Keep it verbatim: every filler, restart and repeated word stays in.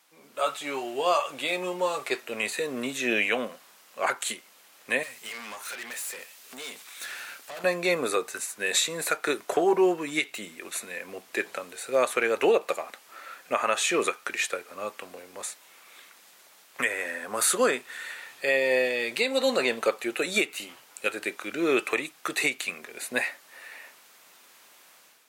ラジオはゲームマーケットにせんにじゅうよん秋ね in 幕張メッセにパーレンゲームズはですね新作コールオブイエティをですね持ってったんですが、それがどうだったかの話をざっくりしたいかなと思います。えーまあ、すごい、えー、ゲームがどんなゲームかっていうとイエティが出てくるトリックテイキングですね。